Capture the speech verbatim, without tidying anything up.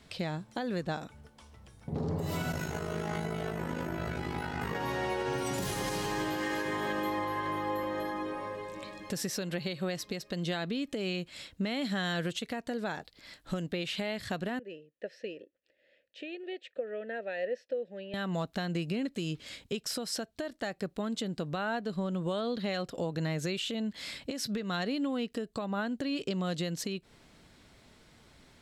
क्या अलविदा। ਤੁਸੀਂ ਸੁਣ ਰਹੇ ਹੋ ਐਸ ਪੀ ਐਸ ਪੰਜਾਬੀ ਤੇ ਮੈਂ ਹਾਂ ਰੁਚਿਕਾ ਤਲਵਾਰ। ਹੁਣ ਪੇਸ਼ ਹੈ ਖਬਰਾਂ ਦੀ ਤਫਸੀਲ। ਚੀਨ ਵਿੱਚ ਕੋਰੋਨਾ ਵਾਇਰਸ ਤੋਂ ਹੋਈਆਂ ਮੌਤਾਂ ਦੀ ਗਿਣਤੀ ਇੱਕ ਸੌ ਸੱਤਰ ਤੱਕ ਪਹੁੰਚਣ ਤੋਂ ਬਾਅਦ ਹੁਣ ਵਰਲਡ ਹੈਲਥ ਆਰਗੇਨਾਈਜੇਸ਼ਨ ਇਸ ਬਿਮਾਰੀ ਨੂੰ ਇੱਕ ਕੌਮਾਂਤਰੀ ਐਮਰਜੈਂਸੀ